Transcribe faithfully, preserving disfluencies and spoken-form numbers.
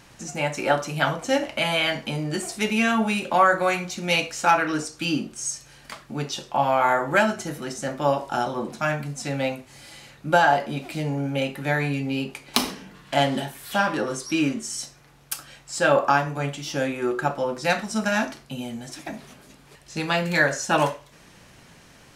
This is Nancy L T Hamilton, and in this video we are going to make solderless beads, which are relatively simple, a little time consuming, but you can make very unique and fabulous beads. So I'm going to show you a couple examples of that in a second. So you might hear a subtle